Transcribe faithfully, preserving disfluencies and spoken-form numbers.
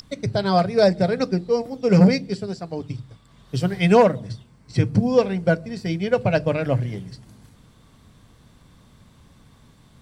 que están arriba del terreno, que todo el mundo los ve, que son de San Bautista, que son enormes. Se pudo reinvertir ese dinero para correr los rieles.